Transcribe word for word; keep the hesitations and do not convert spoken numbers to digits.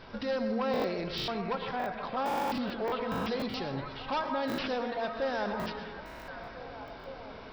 dim way in showing what kind of cloud organization Hot ninety-seven F M